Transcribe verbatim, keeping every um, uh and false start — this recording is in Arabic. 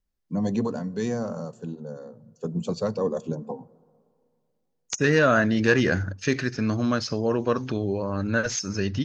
انهم يجيبوا الانبياء في ال- في المسلسلات او الافلام طبعا. بس هي يعني جريئة فكرة إن هم يصوروا برضو ناس زي دي.